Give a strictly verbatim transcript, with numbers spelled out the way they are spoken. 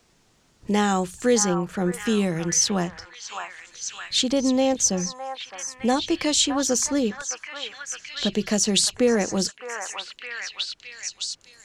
now frizzing from fear and sweat. She didn't answer, not because she was asleep, but because her spirit was